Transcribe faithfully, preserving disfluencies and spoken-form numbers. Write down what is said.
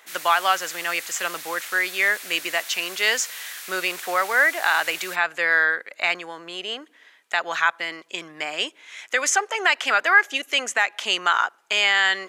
The bylaws, as we know, you have to sit on the board for a year. Maybe that changes moving forward. Uh, they do have their annual meeting that will happen in May. There was something that came up. There were a few things that came up, and